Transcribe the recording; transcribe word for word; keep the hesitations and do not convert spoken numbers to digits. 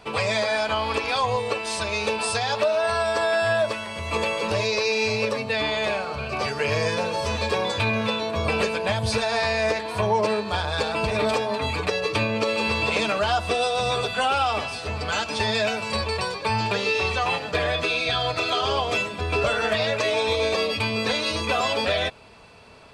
When on the old Saint Sabbath, lay me down to rest, with a knapsack for my pillow and a rifle across my chest. Please don't bury me on the lawn.